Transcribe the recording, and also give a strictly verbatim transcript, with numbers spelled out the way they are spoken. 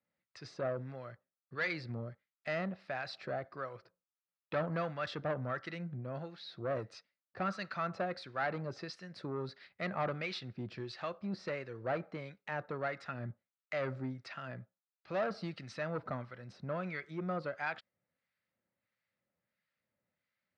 to sell more, raise more, and fast-track growth. Don't know much about marketing? No sweat. Constant Contact's writing assistant tools and automation features help you say the right thing at the right time, every time. Plus, you can send with confidence, knowing your emails are actually